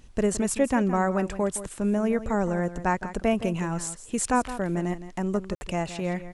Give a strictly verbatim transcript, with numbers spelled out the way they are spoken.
But as Mister Dunbar went towards the familiar parlor at the back of the banking house, he stopped for a minute and looked at the cashier.